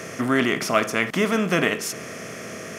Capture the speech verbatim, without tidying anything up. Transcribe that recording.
Really exciting. Given that it's